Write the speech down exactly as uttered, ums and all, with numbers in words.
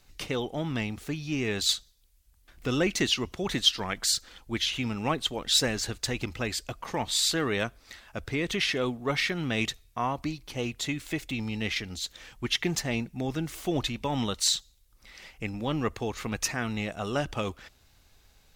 kill or maim for years. The latest reported strikes, which Human Rights Watch says have taken place across Syria, appear to show Russian-made R B K two fifty munitions, which contain more than forty bomblets. In one report from a town near Aleppo,